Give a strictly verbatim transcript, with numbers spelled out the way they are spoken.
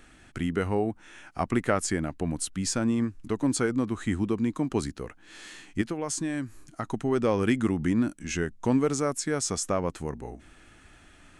príbehov, aplikácie na pomoc s písaním, dokonca jednoduchý hudobný kompozitor. Je to vlastne, ako povedal Rick Rubin, že konverzácia sa stáva tvorbou.